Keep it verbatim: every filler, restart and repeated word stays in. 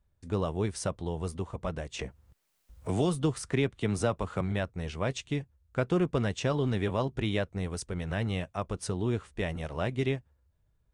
головой в сопло воздухоподачи. Воздух с крепким запахом мятной жвачки, который поначалу навевал приятные воспоминания о поцелуях в пионерлагере,